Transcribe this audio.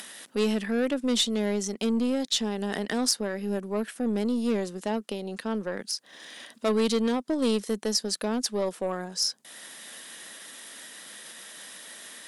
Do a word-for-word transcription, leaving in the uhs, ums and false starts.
We had heard of missionaries in India, China, and elsewhere who had worked for many years without gaining converts, but we did not believe that this was God's will for us.